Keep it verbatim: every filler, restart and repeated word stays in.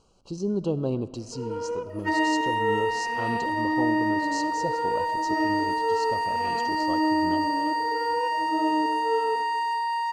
It is in the domain of disease that the most strenuous and, on the whole, the most successful efforts have been made to discover a menstrual cycle in men.